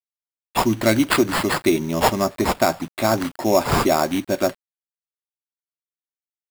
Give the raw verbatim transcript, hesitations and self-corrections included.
Sul traliccio di sostegno sono attestati cavi coassiali per la